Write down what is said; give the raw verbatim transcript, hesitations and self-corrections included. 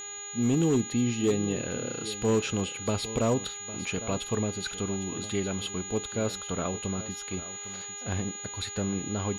Minulý týždeň spoločnosť Buzzsprout, čo je platforma, cez ktorú zdieľam svoj podcast, ktorá automaticky, ako si tam nahodí